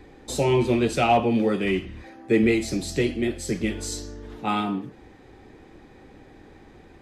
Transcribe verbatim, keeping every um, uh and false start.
Songs on this album where they they made some statements against um,